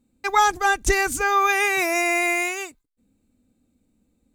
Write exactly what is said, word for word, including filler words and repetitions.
Wash my tears away.